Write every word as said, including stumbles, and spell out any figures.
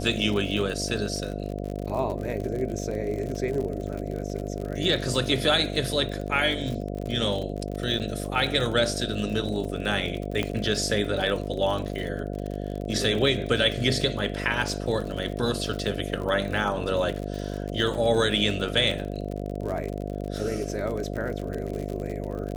that you a U S citizen. Oh man, because they're going to say they can say anyone who's not a U S citizen, right? Yeah, because like if I if like I'm you know if I get arrested in the middle of the night, they can just say that I don't belong here. You say, wait, but I can just get my passport and my birth certificate right now, and they're like, you're already in the van. Right. So they can say, oh, his parents were here illegally, or